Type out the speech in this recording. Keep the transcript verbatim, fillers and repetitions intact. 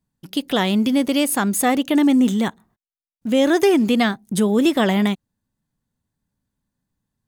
എനിക്ക് ക്ലയന്റിനെതിരെ സംസാരിക്കണമെന്നില്ല. വെറുതെ എന്തിനാ ജോലി കളയണേ?